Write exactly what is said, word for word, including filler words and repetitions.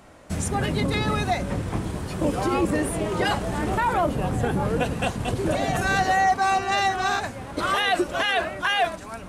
What did you do with it? Oh, Jesus. Carol! Lever, lever, lever! Out, out, out!